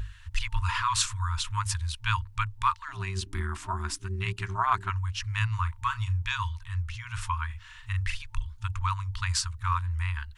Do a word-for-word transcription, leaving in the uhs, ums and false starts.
people the house for us once it is built, but Butler lays bare for us the naked rock on which men like Bunyan build and beautify, and people the dwelling place of God and man.